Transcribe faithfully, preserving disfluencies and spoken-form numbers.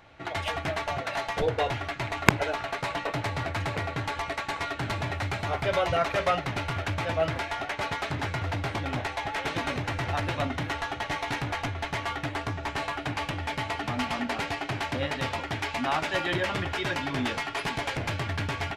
ओ बाप, आंखें बंद, आंखें बंद, आंखें बंद, आंखें बंद, बंद बंद। ये देखो नाक से जड़ी है ना मिट्टी लगी हुई है।